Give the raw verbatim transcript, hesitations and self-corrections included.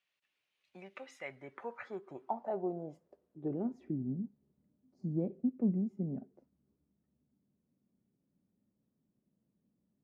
Il possède des propriétés antagonistes de l'insuline, qui est hypoglycémiante.